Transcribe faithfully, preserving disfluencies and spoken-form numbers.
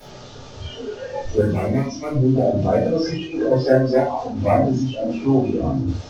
Der Weihnachtsmann holte ein weiteres Geschenk aus seinem Sack und wandte sich an Florian.